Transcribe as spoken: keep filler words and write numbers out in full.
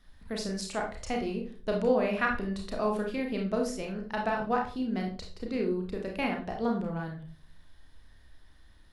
Person struck Teddy. The boy happened to overhear him boasting about what he meant to do to the camp at Lumber Run.